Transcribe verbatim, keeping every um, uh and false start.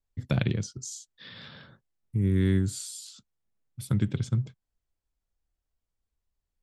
hectáreas. Es, es bastante interesante.